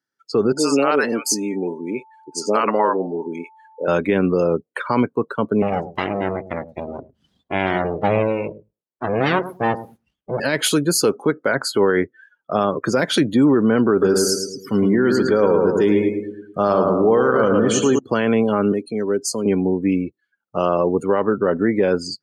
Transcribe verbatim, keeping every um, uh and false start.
So this, this is not an M C U movie. This is not a Marvel movie. Uh, again, the comic book company has Dynamic Entertainment, and they announced this. Actually, just a quick backstory, because uh, I actually do remember this from years ago, that they uh, were initially planning on making a Red Sonja movie uh, with Robert Rodriguez